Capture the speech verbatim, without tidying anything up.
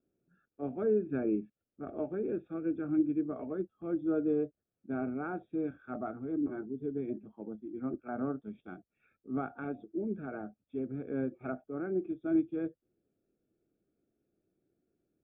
آقای ظریف و آقای اسحاق جهانگیری و آقای تاجزاده در رأس خبرهای مربوط به انتخابات ایران قرار داشتند و از اون طرف طرفداران کسانی که